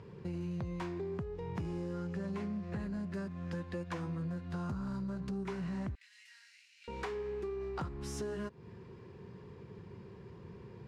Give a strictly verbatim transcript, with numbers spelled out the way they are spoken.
ඊගලින් පැනගත්තට ගමන තාම දුර හැ අප්සර